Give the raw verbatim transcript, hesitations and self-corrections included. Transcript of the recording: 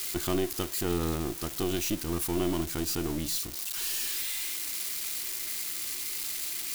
mechanik, tak, tak to řeší telefonem a nechají se dovízt.